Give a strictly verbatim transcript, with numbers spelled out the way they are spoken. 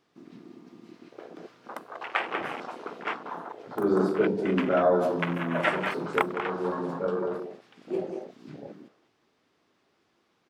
So is this fifteen thousand six hundred sixty-four on the total? Yes.